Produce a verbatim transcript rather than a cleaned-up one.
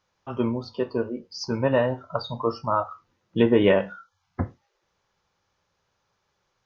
de mousqueterie se mêlèrent à son cauchemar, l'éveillèrent.